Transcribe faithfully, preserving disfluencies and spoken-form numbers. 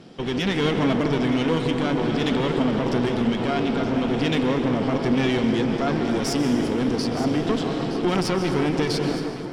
Lo que tiene que ver con la parte tecnológica, lo que tiene que ver con la parte electromecánica, con lo que tiene que ver con la parte medioambiental y así en diferentes ámbitos, y van a ser diferentes